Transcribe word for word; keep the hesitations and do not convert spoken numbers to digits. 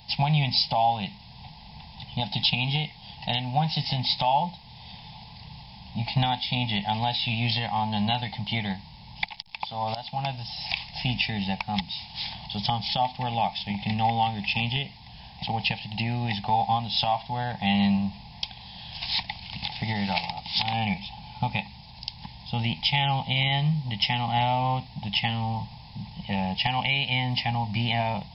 It's when you install it. You have to change it, and once it's installed, you cannot change it unless you use it on another computer. So that's one of the features that comes. So it's on software lock, so you can no longer change it. So what you have to do is go on the software and figure it all out. Anyways, okay. So the channel in, the channel out, the channel, uh, channel A in, channel B out.